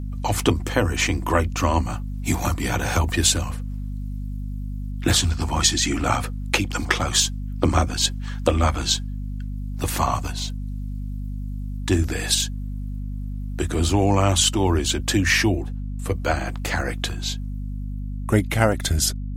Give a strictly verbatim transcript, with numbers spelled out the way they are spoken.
often perish in great drama. You won't be able to help yourself. Listen to the voices you love. Keep them close. The mothers, the lovers, the fathers. Do this, because all our stories are too short for bad characters. Great characters